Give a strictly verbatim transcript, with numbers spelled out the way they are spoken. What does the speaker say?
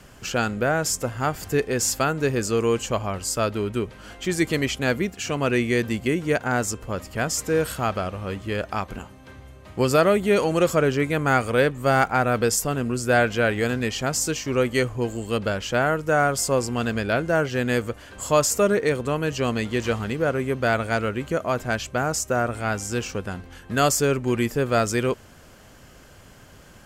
شنبه است، هفت اسفند هزار و چهارصد و دو. چیزی که میشنوید شماره دیگه از پادکست خبرهای ابرم. وزرای امور خارجه مغرب و عربستان امروز در جریان نشست شورای حقوق بشر در سازمان ملل در ژنو خواستار اقدام جامعه جهانی برای برقراری آتش بس در غزه شدند. ناصر بوریته وزیر